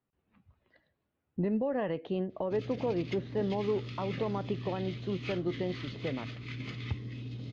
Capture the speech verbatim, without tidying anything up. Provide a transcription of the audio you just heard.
Denborarekin hobetuko dituzte modu automatikoan itzultzen duten sistemak.